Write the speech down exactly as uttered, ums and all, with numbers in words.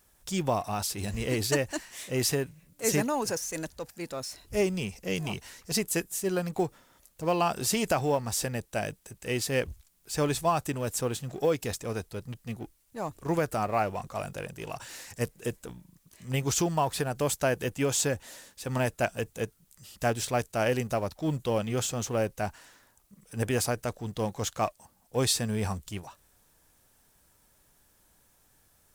kiva asia, niin ei se... ei se, ei se sit, nouse sinne top vitoseen. Ei niin, ei no. niin. Ja sitten sillä niin kuin, tavallaan siitä huomasi sen, että et, et ei se, se olisi vaatinut, että se olisi niin kuin oikeasti otettu, että nyt niin kuin ruvetaan raivaan kalenterin tilaa. Et, et, niin kuin summauksena tuosta, että et jos se semmoinen, että et, et täytyisi laittaa elintavat kuntoon, niin jos se on sulle, että ne pitäisi laittaa kuntoon, koska olisi se nyt ihan kiva.